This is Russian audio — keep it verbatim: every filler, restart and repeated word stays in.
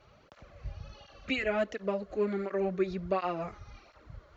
пираты балконом роба ебала